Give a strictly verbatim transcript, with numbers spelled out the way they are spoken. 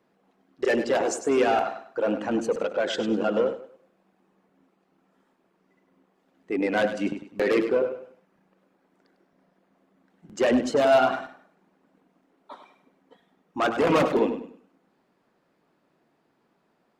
ज्यांच्या हस्ते या ग्रंथांचं प्रकाशन झालं ते निनादजी बेडेकर, ज्यांच्या माध्यमातून